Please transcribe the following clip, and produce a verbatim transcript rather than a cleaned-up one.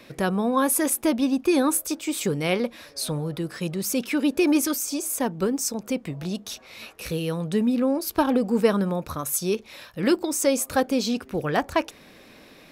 notamment à sa stabilité institutionnelle, son haut degré de sécurité, mais aussi sa bonne santé publique. Créé en deux mille onze par le gouvernement Princier, le Conseil stratégique pour l'attractivité